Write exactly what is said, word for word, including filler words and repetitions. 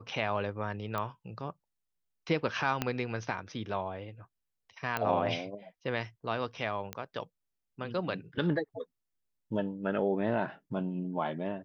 แคลอะไรประมาณนี้เนาะมันก็เทียบกับข้าวมื้อนึงมันสามสี่ร้อยเนาะห้าอ๋อร้อยใช่ไหมร้อยกว่าแคลมันก็จบมันอืมก็เหมือน แล้วมันได้ผลมันมันโอไหมล่ะมันไหวไหม